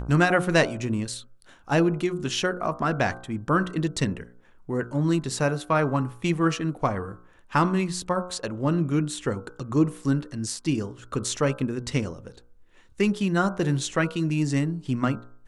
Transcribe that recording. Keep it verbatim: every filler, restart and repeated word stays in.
No matter for that, Eugenius. I would give the shirt off my back to be burnt into tinder, were it only to satisfy one feverish inquirer how many sparks at one good stroke a good flint and steel could strike into the tail of it. Think ye not that in striking these in, he might,